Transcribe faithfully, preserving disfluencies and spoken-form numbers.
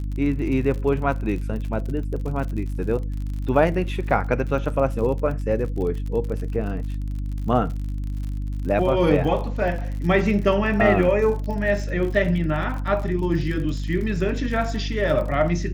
e, e depois Matrix. Antes Matrix, depois Matrix, entendeu? Tu vai identificar. Cada episódio vai falar assim, opa, isso é depois. Opa, isso aqui é antes. Mano, leva Pô, fé. eu boto fé. Mas então é melhor ah. eu, comece, eu terminar a trilogia dos filmes antes de assistir ela, pra me